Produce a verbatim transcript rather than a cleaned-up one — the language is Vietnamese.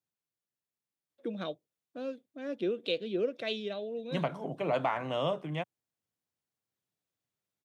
Trung học, nó, nó kiểu kẹt ở giữa, nó cay gì đâu luôn á. Nhưng mà có một cái loại bạn nữa tôi nhớ